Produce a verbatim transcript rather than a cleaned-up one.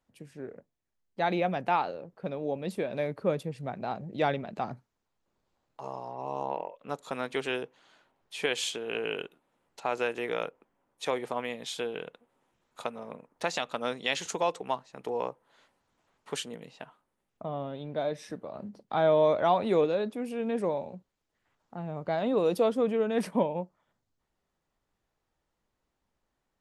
就是压力也蛮大的。可能我们选的那个课确实蛮大的，压力蛮大的。哦，那可能就是确实他在这个教育方面是可能他想可能严师出高徒嘛，想多 push 你们一下。嗯，应该是吧。哎呦，然后有的就是那种，哎呦，感觉有的教授就是那种，